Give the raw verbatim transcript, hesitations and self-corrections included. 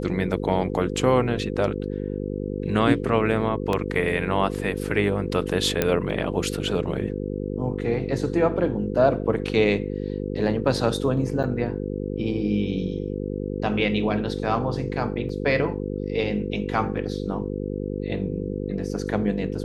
durmiendo con colchones y tal, no hay problema porque no hace frío, entonces se duerme a gusto, se duerme bien. Ok, eso te iba a preguntar porque el año pasado estuve en Islandia y también igual nos quedábamos en campings, pero en, en campers, ¿no? En, en estas camionetas